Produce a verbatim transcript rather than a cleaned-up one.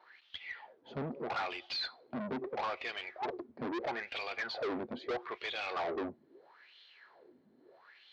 Són ocàlids, amb bec relativament curt que habiten entre la densa vegetació propera a l'algue.